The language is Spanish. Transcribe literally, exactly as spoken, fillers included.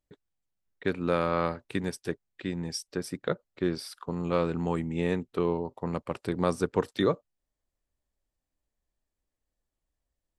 que es la kineste- kinestésica, que es con la del movimiento, con la parte más deportiva.